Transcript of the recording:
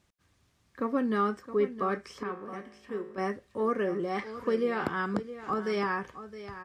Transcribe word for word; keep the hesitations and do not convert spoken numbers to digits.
Gofynnodd gwybod llawer rhywbeth o rywle, chwilio am oddear.